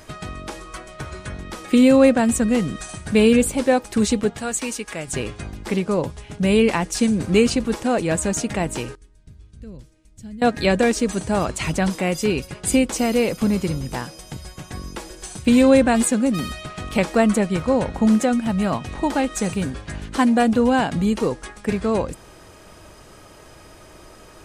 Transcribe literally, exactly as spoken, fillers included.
브이오에이 방송은 매일 새벽 두 시부터 세 시까지, 그리고 매일 아침 네 시부터 여섯 시까지, 또 저녁 여덟 시부터 자정까지 세 차례 보내드립니다. 브이오에이 방송은 객관적이고 공정하며 포괄적인 한반도와 미국, 그리고